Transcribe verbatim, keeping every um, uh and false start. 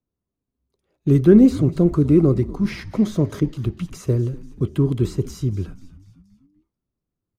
Les données sont encodées dans des couches concentriques de pixels autour de cette cible.